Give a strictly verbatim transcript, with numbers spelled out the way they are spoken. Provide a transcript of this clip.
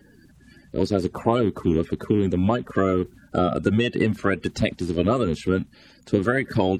It also has a cryo cooler for cooling the micro, uh, the mid-infrared detectors of another instrument to a very cold